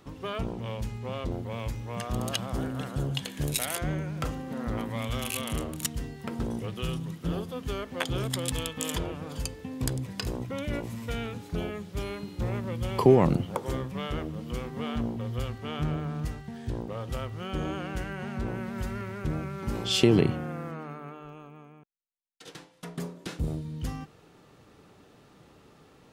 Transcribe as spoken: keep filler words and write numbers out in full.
Corn. Chili.